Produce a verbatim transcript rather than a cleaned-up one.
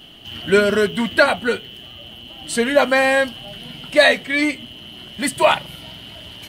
le redoutable, celui-là même qui a écrit l'histoire.